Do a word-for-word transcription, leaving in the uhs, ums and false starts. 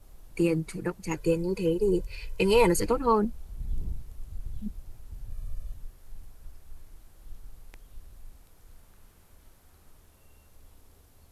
tiền, chủ động trả tiền như thế thì em nghĩ là nó sẽ tốt hơn.